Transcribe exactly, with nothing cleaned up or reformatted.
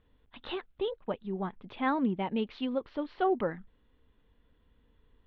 I can't think what you want to tell me that makes you look so sober."